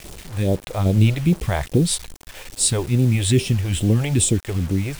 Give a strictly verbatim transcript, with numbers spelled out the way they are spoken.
that uh, need to be practiced. So any musician who's learning to circular breathe,